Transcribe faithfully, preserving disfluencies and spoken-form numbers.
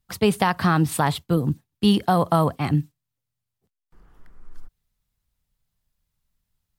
Talkspace.com slash boom. B O O M.